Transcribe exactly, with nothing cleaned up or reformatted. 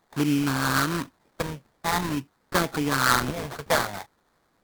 ริมน้ำตรงข้ามเจ้าพระยาเนี่ยทุกอย่าง